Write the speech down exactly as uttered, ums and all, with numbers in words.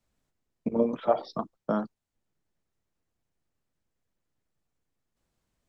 مم، صح صح فعلا.